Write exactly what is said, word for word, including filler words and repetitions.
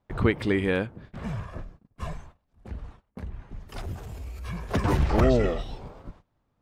quickly here. Oh.